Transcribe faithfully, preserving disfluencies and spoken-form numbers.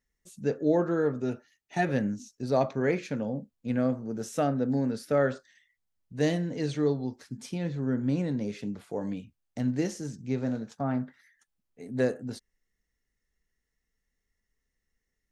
the order of the heavens is operational, you know, with the sun, the moon, the stars, then Israel will continue to remain a nation before me. And this is given at a time that the